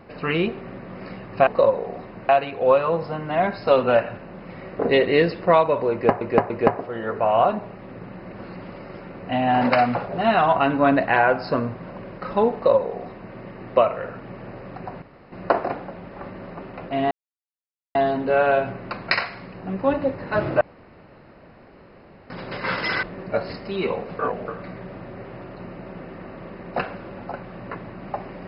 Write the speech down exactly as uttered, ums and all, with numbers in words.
Three, fatty oils in there, so that it is probably good, good, good for your bod. And um, now I'm going to add some cocoa butter. And, and uh, I'm going to cut that a steel for work.